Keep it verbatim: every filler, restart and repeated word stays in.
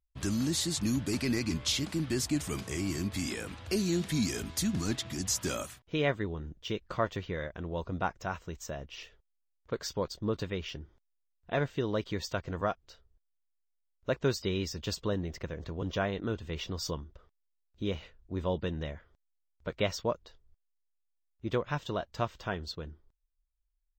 Delicious new bacon, egg, and chicken biscuit from A M P M. A M P M, too much good stuff. Hey everyone, Jake Carter here, and welcome back to Athlete's Edge. Quick sports motivation. Ever feel like you're stuck in a rut? Like those days of just blending together into one giant motivational slump. Yeah, we've all been there. But guess what? You don't have to let tough times win.